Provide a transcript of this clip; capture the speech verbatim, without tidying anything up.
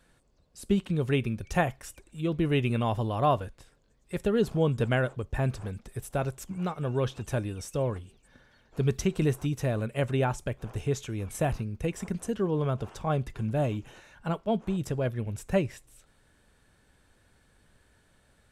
Speaking of reading the text, you'll be reading an awful lot of it. If there is one demerit with Pentiment, it's that it's not in a rush to tell you the story. The meticulous detail in every aspect of the history and setting takes a considerable amount of time to convey, and it won't be to everyone's tastes.